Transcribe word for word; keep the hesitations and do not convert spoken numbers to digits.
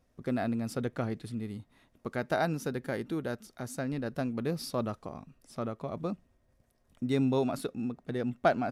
berkenaan dengan sedekah itu sendiri. Perkataan sedekah itu dat- asalnya datang kepada sedekah. Sedekah apa? Dia membawa maksud kepada empat